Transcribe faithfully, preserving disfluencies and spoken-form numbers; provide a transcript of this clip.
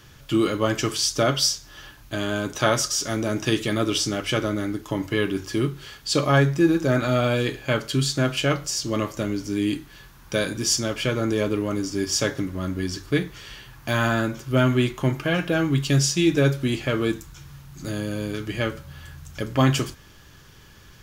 do a bunch of steps, uh, tasks, and then take another snapshot and then compare the two. So I did it, and I have two snapshots. One of them is the that this snapshot, and the other one is the second one, basically. And when we compare them, we can see that we have a uh, we have a bunch of